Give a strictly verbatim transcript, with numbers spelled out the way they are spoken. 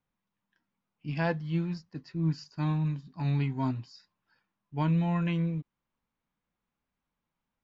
He had used the two stones only once, one morning.